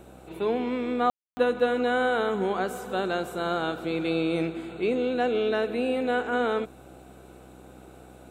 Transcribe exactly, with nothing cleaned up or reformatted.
ثم رددناه أسفل سافلين إلا الذين آمنوا